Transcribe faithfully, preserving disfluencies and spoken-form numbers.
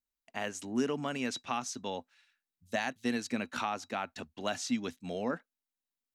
as little money as possible, that then is going to cause God to bless you with more.